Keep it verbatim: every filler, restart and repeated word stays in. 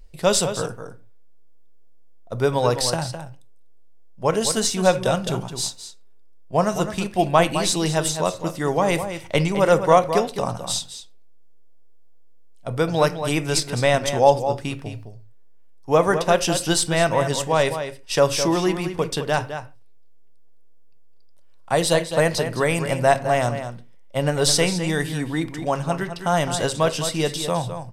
Because of her. Abimelech said, "What is this you have done to us? One of the people might easily have slept with your wife, and you would have brought guilt on us." Abimelech gave this command to all the people: "Whoever touches this man or his wife shall surely be put to death." Isaac planted grain in that land, and in the same year he reaped one hundred times as much as he had sown.